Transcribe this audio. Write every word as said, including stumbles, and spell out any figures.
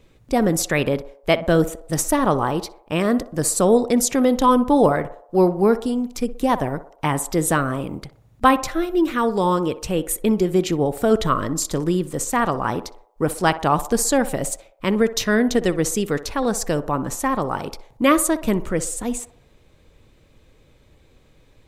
demonstrated that both the satellite and the sole instrument on board were working together as designed. By timing how long it takes individual photons to leave the satellite, reflect off the surface, and return to the receiver telescope on the satellite, NASA can precisely